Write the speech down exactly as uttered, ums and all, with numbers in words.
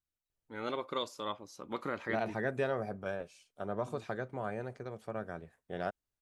يعني انا بكره الصراحه، الصراحة. بكره الحاجات لا دي. الحاجات دي انا ما بحبهاش، انا باخد حاجات معينه كده بتفرج عليها يعني.